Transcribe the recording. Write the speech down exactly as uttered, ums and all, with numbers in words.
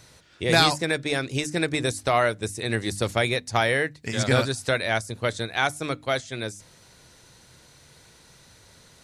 Yeah, now, he's gonna be on. He's gonna be the star of this interview. So if I get tired, he's yeah. gonna just start asking questions. Ask them a question as